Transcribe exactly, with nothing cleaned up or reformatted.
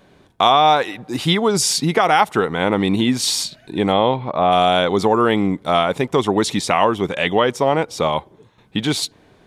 Uh, he was, he got after it, man. I mean, he's, you know, uh, was ordering, uh, I think those were whiskey sours with egg whites on it. So he just